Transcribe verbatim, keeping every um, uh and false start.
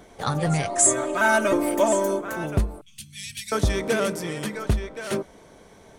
On the mix.